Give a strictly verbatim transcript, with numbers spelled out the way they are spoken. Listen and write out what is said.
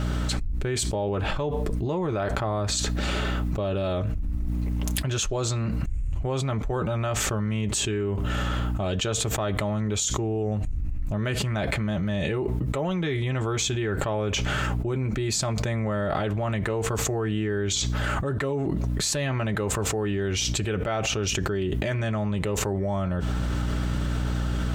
baseball would help lower that cost, but uh, it just wasn't wasn't important enough for me to uh, justify going to school or making that commitment. It, going to university or college wouldn't be something where I'd want to go for four years or go say I'm going to go for four years to get a bachelor's degree and then only go for one or